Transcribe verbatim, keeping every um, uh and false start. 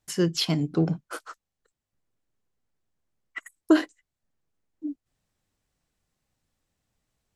是前度。对